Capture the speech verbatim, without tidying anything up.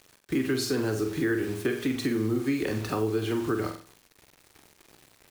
Peterson has appeared in fifty-two movie and television productions.